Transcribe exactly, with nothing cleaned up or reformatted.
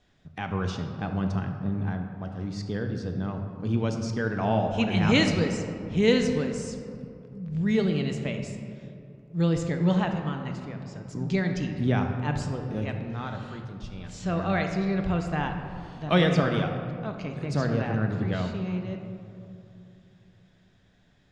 apparition at one time, and I'm like, "Are you scared?" He said, "No." But he wasn't scared at all. He, and his was his was really in his face, really scared. We'll have him on the next few episodes, guaranteed. Yeah, absolutely. Yep. Not a freaking chance. So, yeah. All right, so you're gonna post that. that oh yeah, it's already up. Okay, thanks. It's already for up that. and ready to go. Appreciate it.